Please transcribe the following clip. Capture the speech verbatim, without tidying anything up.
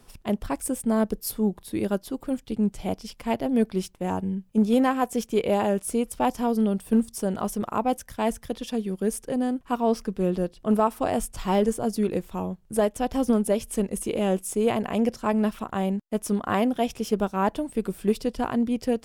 ein praxisnaher Bezug zu ihrer zukünftigen Tätigkeit ermöglicht werden. In Jena hat sich die R L C zweitausendfünfzehn aus dem Arbeitskreis kritischer JuristInnen herausgebildet und war vorerst Teil des Asyl e V Seit zweitausendsechzehn ist die R L C ein eingetragener Verein, der zum einen rechtliche Beratung für Geflüchtete anbietet